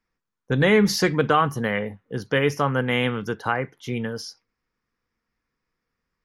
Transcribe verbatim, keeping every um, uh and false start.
The name "Sigmodontinae" is based on the name of the type genus.